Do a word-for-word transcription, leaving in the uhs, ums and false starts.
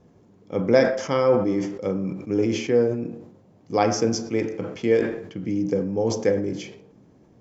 A black car with a Malaysian license plate appeared to be the most damaged